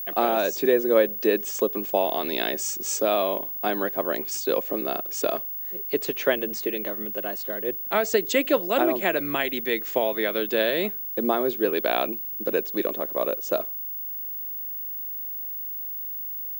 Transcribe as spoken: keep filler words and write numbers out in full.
Uh, two days ago, I did slip and fall on the ice, so I'm recovering still from that. So it's a trend in student government that I started. I would say Jacob Ludwig had a mighty big fall the other day. And mine was really bad, but it's we don't talk about it. So